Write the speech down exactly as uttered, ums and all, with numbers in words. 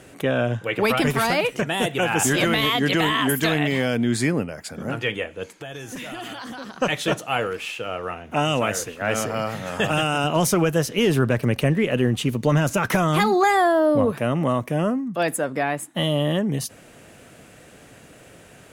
Uh, Wake and Wake Fright? Get mad, you bastard. You're doing, you're doing, you're doing the uh, New Zealand accent, right? I'm doing, yeah. That, that is, uh, actually, it's Irish, uh, Ryan. Oh, Irish. I see, I see. Uh, uh, uh, also with us is Rebecca McKendry, editor-in-chief of Blumhouse dot com. Hello! Welcome, welcome. What's up, guys? And Miss